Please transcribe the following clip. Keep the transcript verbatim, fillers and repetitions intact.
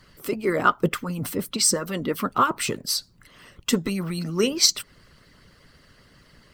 figure out between fifty-seven different options to be released